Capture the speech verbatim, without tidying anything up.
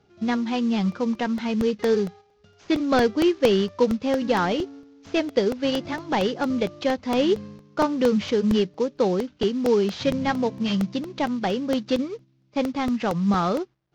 năm hai nghìn không trăm hai mươi tư. Xin mời quý vị cùng theo dõi, xem tử vi tháng bảy âm lịch cho thấy con đường sự nghiệp của tuổi Kỷ Mùi sinh năm một nghìn chín trăm bảy mươi chín, thanh thang rộng mở,